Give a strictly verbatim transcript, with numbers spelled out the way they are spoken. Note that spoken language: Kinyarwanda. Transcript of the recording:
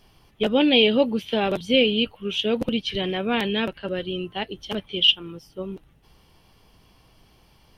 Yaboneyeho gusaba ababyeyi kurushaho gukurikirana abana bakabarinda icyabatesha amasomo.